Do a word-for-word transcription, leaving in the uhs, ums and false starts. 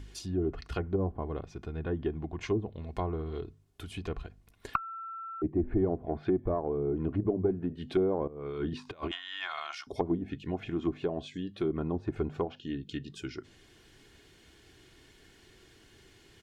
Si euh, le Trick Track d'or, enfin voilà, cette année-là, il gagne beaucoup de choses. On en parle euh, tout de suite après. A été fait en français par euh, une ribambelle d'éditeurs, euh, Istari, euh, je crois, oui, effectivement, Philosophia ensuite. Euh, maintenant, c'est Funforge qui, qui édite ce jeu.